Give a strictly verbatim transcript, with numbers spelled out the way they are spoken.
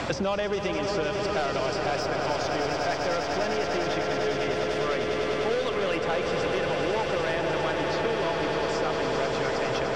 It's not everything in Surfers Paradise has to cost you. In fact, there are plenty of things you can do here for free. All it really takes is a bit of a walk around, and it won't be too long before something grabs your attention.